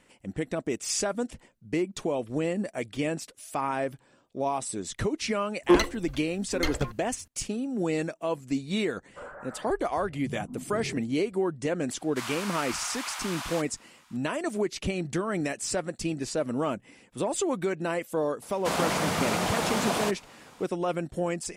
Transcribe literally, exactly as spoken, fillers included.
and picked up its seventh Big twelve win against five losses. Coach Young, after the game, said it was the best team win of the year. And it's hard to argue that. The freshman, Yegor Demon, scored a game-high sixteen points, nine of which came during that seventeen to seven run. It was also a good night for our fellow freshman Cannon Catchings, who finished with eleven points.